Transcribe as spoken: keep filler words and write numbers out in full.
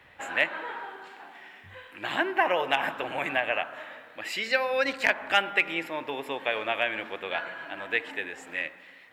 ですね。なんだろうなと思いながら、非常に客観的にその同窓会を眺めることがあのできてですね、